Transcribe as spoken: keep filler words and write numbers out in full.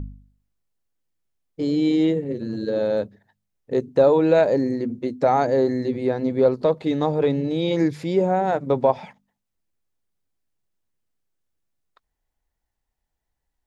ايه ال- الدولة اللي بتاع اللي بي- يعني بيلتقي نهر النيل فيها ببحر؟